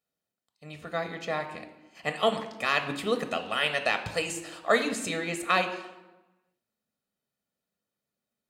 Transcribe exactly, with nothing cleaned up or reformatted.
And you forgot your jacket. And oh my God, would you look at the line at that place? Are you serious? I...